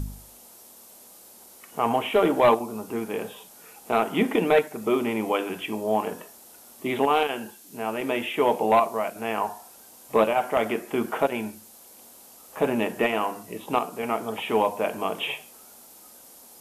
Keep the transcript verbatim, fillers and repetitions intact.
I'm going to show you why we're going to do this. Now, you can make the boot any way that you want it. These lines, now they may show up a lot right now, but after I get through cutting cutting it down, it's not they're not going to show up that much.